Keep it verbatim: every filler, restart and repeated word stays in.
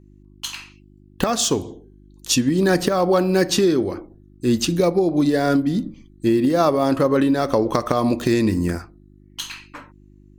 Taso kibiina kya bwannakyewa ekigaba obuyambi eri abantu abalina akawuka ka mukenenya.